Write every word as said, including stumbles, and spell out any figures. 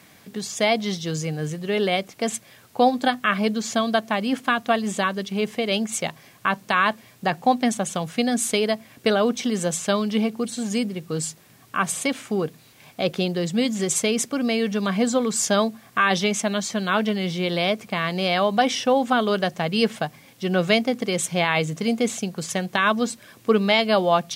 sedes de usinas hidroelétricas contra a redução da tarifa atualizada de referência, a T A R, da compensação financeira pela utilização de recursos hídricos, a CEFUR. É que em dois mil e dezesseis, por meio de uma resolução, a Agência Nacional de Energia Elétrica, a ANEEL, baixou o valor da tarifa de noventa e três reais e trinta e cinco centavos por megawatt